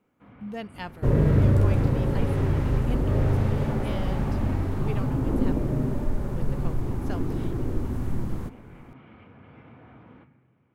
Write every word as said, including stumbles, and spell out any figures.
than ever. We're going to be isolated indoors, and we don't know what's happening with the COVID. So